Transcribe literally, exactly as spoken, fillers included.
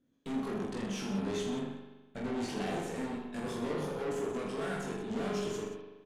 incompetent journalisme, waardoor misleid en hebben gewogen over wat later juist de